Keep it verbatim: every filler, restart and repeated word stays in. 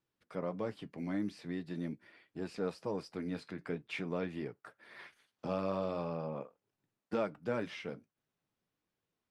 В Карабахе, по моим сведениям, если осталось, то несколько человек. А, так, дальше.